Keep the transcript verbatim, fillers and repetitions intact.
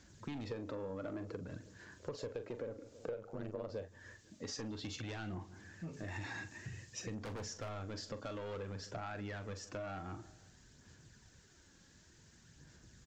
Qui mi sento veramente bene, forse perché per, per alcune cose, essendo siciliano, eh, sento questa, questo calore, questa aria, questa